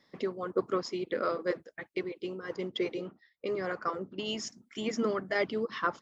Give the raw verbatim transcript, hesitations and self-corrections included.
that you want to proceed uh, with activating margin trading in your account, please please note that you have